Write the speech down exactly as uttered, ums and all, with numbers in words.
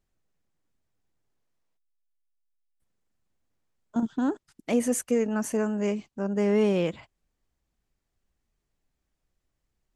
Ujú. Eso es que no sé dónde, dónde ver.